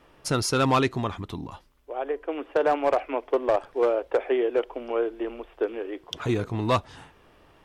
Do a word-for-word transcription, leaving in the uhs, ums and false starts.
السلام عليكم ورحمة الله. وعليكم السلام ورحمة الله، وتحية لكم ولمستمعيكم. حياكم الله.